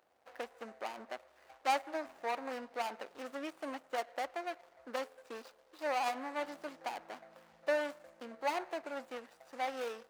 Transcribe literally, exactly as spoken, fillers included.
имплантов, разную форму имплантов и в зависимости от этого достичь желаемого результата. То есть имплант, погрузив в своей